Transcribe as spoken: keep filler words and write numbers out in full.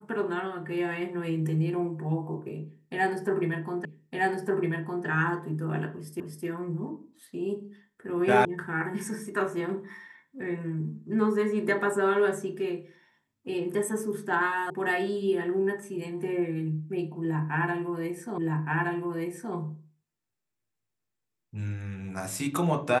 perdonaron aquella vez, ¿no? Y entendieron un poco que era nuestro primer contra- era nuestro primer contrato y toda la cuestión, ¿no? Sí, pero voy a dejar en esa situación. Em, no sé si te ha pasado algo así que eh, te has asustado por ahí, algún accidente vehicular, algo de eso, algo de eso. Mm, así como tal.